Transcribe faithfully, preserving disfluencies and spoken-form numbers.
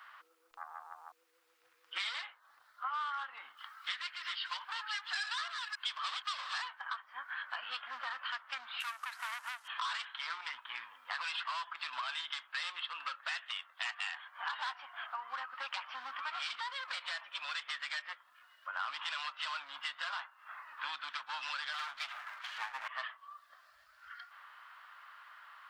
আরে এদিকে যে সম্ভব কি ভালো তো। আচ্ছা এখানে যারা থাকতেন শঙ্কর সারা ভাই? আরে কেউ নেই কেউ নেই, এখন সব কিছুর মালিক এই প্রেম সুন্দর প্যাটেল। আচ্ছা ওরা কোথায় গেছে বলতে পারে? এই জানে বেঁচে আছে কি মরে হেসে গেছে, মানে আমি কিনা মরছি আমার নিজের জ্বালায়। দু দুটো বউ মরে গেল।